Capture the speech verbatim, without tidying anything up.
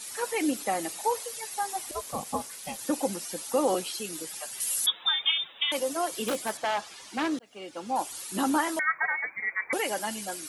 カフェみたいなコーヒー屋さんがすごく多くて、どこもすっごい美味しいんですよ。の入れ方なんだけれども、名前もどれが何なの